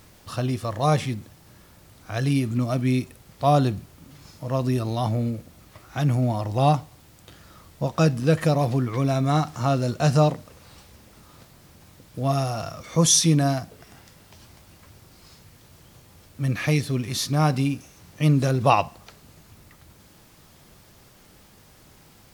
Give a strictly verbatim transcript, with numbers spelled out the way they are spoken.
الخليفة الراشد علي بن أبي طالب رضي الله عنه وأرضاه. وقد ذكره العلماء هذا الأثر وحسن من حيث الإسناد عند البعض.